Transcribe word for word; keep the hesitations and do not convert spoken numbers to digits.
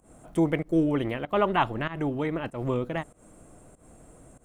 จูนเป็นกูอะไรเงี้ยแล้วก็ลองด่าหัวหน้าดูเว้ยมันอาจจะเวิร์กก็ได้